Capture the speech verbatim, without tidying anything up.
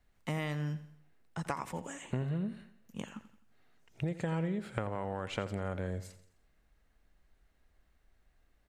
in a thoughtful way. Mm-hmm. Yeah. Nika, how do you feel about award shows nowadays?